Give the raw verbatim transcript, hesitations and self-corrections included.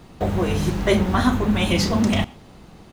โอ้โหเต็มมากคุณเมย์ช่วงเนี้ย